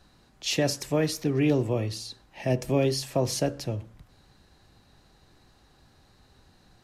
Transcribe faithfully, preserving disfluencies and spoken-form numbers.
Chest voice the real voice, head voice falsetto.